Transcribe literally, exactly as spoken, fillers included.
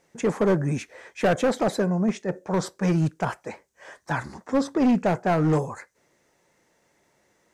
ce fără griji. Și aceasta se numește prosperitate. Dar nu prosperitatea lor,